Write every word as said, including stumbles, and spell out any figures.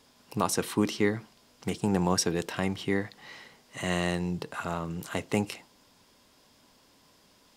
Lots of food here, making the most of the time here. And um, I think